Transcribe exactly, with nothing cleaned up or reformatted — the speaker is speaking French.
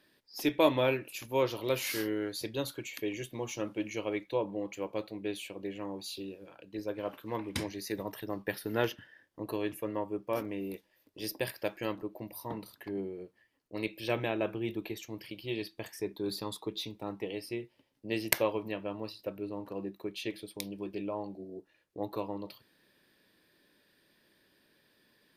C'est pas mal, tu vois, genre là, je... c'est bien ce que tu fais. Juste, moi, je suis un peu dur avec toi. Bon, tu vas pas tomber sur des gens aussi euh, désagréables que moi, mais bon, j'essaie de rentrer dans le personnage. Encore une fois, ne m'en veux pas, mais j'espère que tu as pu un peu comprendre que on n'est jamais à l'abri de questions tricky. J'espère que cette euh, séance coaching t'a intéressé. N'hésite pas à revenir vers moi si tu as besoin encore d'être coaché, que ce soit au niveau des langues ou, ou encore en autre.